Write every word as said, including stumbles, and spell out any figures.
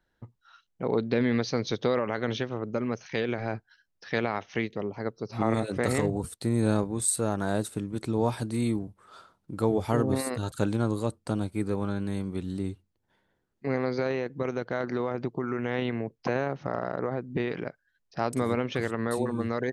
لو قدامي مثلا ستارة ولا حاجة أنا شايفها في الضلمة، أتخيلها أتخيلها عفريت ولا حاجة بتتحرك، لا انت فاهم؟ خوفتني ده. بص انا قاعد في البيت لوحدي وجو حر، بس مم. هتخليني اتغطى انا كده وانا نايم بالليل. وأنا زيك برضك قاعد لوحدي كله نايم وبتاع، فالواحد بيقلق. ساعات ما بنامش غير لما أول ما خوفتني. النهار